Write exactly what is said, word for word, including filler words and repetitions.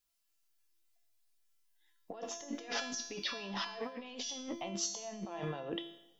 What's the difference between hibernation and standby mode?